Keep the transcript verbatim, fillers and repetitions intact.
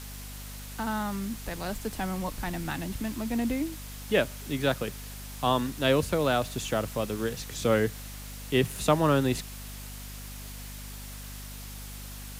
Um, they let us determine what kind of management we're going to do? Yeah, exactly. Um, they also allow us to stratify the risk. So if someone only